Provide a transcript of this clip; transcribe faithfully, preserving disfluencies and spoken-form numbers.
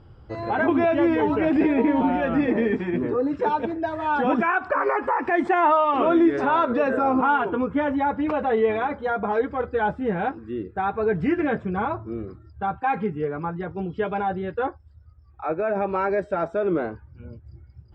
अरे हो गया जी, हो गया जी, हो गया जी। चोली छाप जिंदाबाद। आपका नेता कैसा हो? चोली छाप जैसा हो। हाँ तो मुखिया जी आप ही बताइएगा कि आप भावी प्रत्याशी हैं तो आप अगर जीत गए चुनाव तो आप क्या कीजिएगा? मान लीजिए आपको मुखिया बना दिए तो? अगर हम आ गए शासन में